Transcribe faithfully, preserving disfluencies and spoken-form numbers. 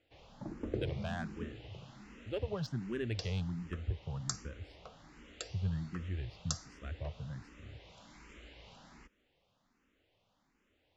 than a bad win. There's nothing worse than winning a game when you didn't perform your best. Because then it gives you an excuse to slack off the next game.